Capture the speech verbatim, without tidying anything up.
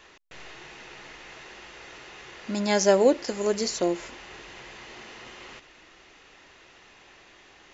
меня зовут владисов